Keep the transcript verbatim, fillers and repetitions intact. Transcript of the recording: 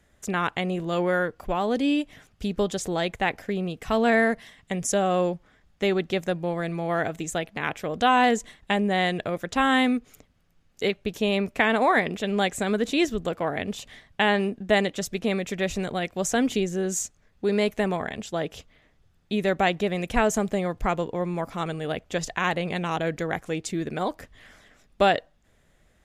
It's not any lower quality. People just like that creamy color. And so they would give them more and more of these like natural dyes. And then over time, it became kind of orange, and like some of the cheese would look orange. And then it just became a tradition that like, well, some cheeses, we make them orange, like either by giving the cow something or probably, or more commonly, like just adding annatto directly to the milk. But